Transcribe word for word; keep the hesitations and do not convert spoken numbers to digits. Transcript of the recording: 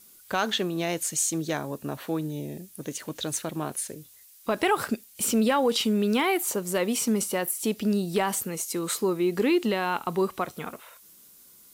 Как же меняется семья вот на фоне вот этих вот трансформаций? Во-первых, семья очень меняется в зависимости от степени ясности условий игры для обоих партнеров.